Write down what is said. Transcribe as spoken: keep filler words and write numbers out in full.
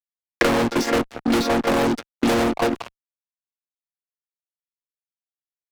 quarante-sept deux cent quarante, Lyon Alpes.